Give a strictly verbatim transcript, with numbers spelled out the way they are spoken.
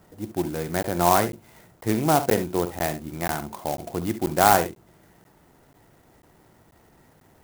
ญี่ปุ่นเลยแม้แต่น้อยถึงมาเป็นตัวแทนหญิงงามของคนญี่ปุ่นได้